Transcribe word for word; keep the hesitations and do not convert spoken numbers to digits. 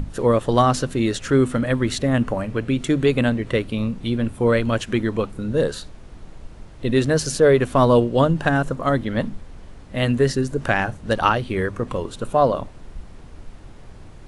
or a philosophy is true from every standpoint would be too big an undertaking even for a much bigger book than this. It is necessary to follow one path of argument, and this is the path that I here propose to follow.